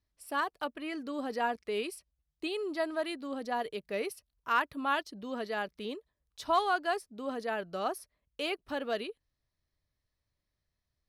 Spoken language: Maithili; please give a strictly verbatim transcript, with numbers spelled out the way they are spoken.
सात अप्रैल दू हजार तेइस, तीन जनवरी दू हजार एकैस, आठ मार्च दू हजार तीन, छओ अगस्त दू हजार दस, एक फरवरी